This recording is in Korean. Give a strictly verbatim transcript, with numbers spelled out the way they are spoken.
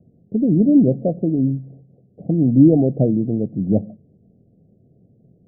근데 이런 역사 속에 참 이해 못할 이런 것들이야.